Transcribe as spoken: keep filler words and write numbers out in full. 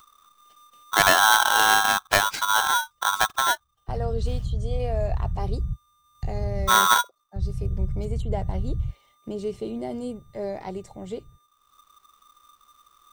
Alors j'ai étudié euh, à Paris. Euh, j'ai fait donc mes études à Paris, mais j'ai fait une année euh, à l'étranger.